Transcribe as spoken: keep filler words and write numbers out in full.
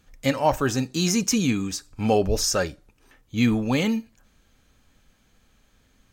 and offers an easy-to-use mobile site. You win.